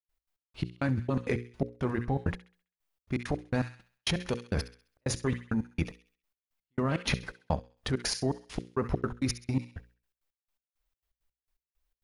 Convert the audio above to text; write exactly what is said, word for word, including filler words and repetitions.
He signed one A for the report. Before that, check the list, as per your need. Here I check all to export full report we see here.